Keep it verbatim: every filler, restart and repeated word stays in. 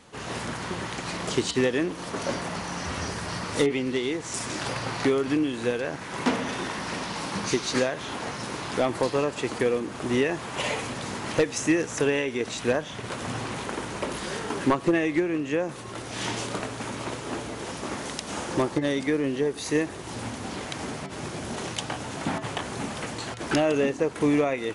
Keçilerin evindeyiz. Gördüğünüz üzere keçiler, ben fotoğraf çekiyorum diye hepsi sıraya geçtiler. Makineyi görünce makineyi görünce hepsi neredeyse kuyruğa geçti.